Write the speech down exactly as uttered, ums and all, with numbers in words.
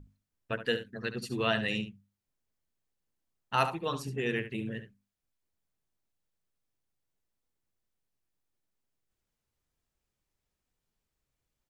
But मतलब कुछ हुआ नहीं। आपकी कौन सी फेवरेट टीम है?